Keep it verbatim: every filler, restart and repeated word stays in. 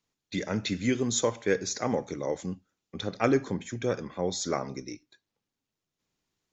Die Antivirensoftware ist Amok gelaufen und hat alle Computer im Haus lahmgelegt.